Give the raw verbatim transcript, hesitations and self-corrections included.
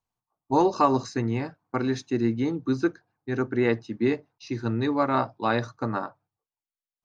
Вӑл халӑхсене пӗрлештерекен пысӑк мероприятипе ҫыхӑнни вара лайӑх кӑна.